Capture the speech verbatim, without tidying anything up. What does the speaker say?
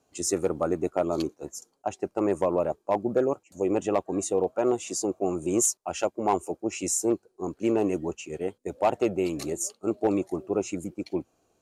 procese verbale de calamități. Așteptăm evaluarea pagubelor și voi merge la Comisia Europeană și sunt convins, așa cum am făcut și sunt în plină negociere pe partea de îngheț, în pomicultură și viticultură.